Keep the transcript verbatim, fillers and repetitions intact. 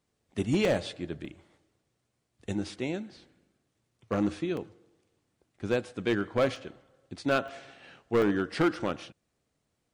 did he ask you to be? In the stands or on the field? Because that's the bigger question. It's not where your church wants you.